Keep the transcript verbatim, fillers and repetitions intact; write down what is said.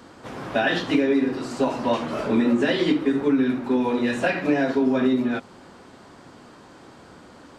فعشت جميلة الصحبة ومن زيك في كل الكون يا ساكنة جوه نينا.